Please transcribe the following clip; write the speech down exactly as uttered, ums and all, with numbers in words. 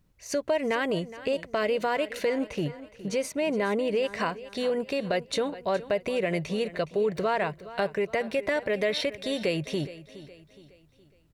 Super नानी एक पारिवारिक फिल्म थी जिसमें नानी रेखा की उनके बच्चों और पति रणधीर कपूर द्वारा अकृतज्ञता प्रदर्शित की गई थी।